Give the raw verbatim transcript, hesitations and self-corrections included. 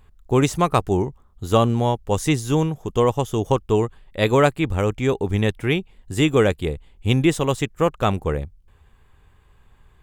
কৰিশ্মা কাপুৰ জন্ম পঁচিশ জুন সোতৰ শ চৌসত্তৰ এগৰাকী ভাৰতীয় অভিনেত্ৰী যিগৰাকীয়ে হিন্দী চলচ্চিত্ৰত কাম কৰে।